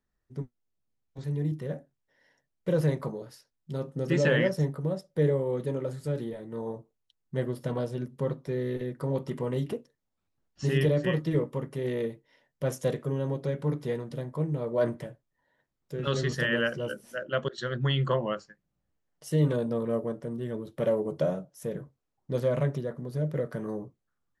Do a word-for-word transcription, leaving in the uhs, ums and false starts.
como señoritera, pero se ven cómodas. No, no te Sí, lo se ve. niego, se ven cómodas, pero yo no las usaría. No, me gusta más el porte como tipo naked, ni Sí, siquiera sí. deportivo, porque para estar con una moto deportiva en un trancón no aguanta. Entonces No, me sí, se gustan ve. La, más la, las. la- la posición es muy incómoda, sí. Sí, no, no, no aguantan, digamos, para Bogotá, cero. No sé Barranquilla como sea, pero acá no.